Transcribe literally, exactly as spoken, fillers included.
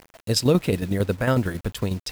is located near the boundary between